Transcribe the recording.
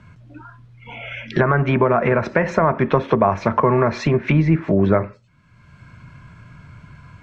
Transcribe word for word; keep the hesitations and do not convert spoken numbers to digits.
La mandibola era spessa ma piuttosto bassa, con una sinfisi fusa.